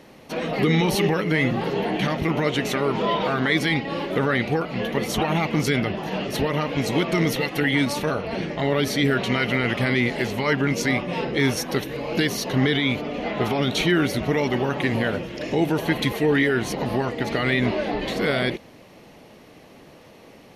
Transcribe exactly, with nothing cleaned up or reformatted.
The most important thing, capital projects are, are amazing, they're very important, but it's what happens in them. It's what happens with them, it's what they're used for. And what I see here tonight in Letterkenny is vibrancy, is the, this committee, the volunteers who put all the work in here. Over fifty-four years of work has gone in. Uh,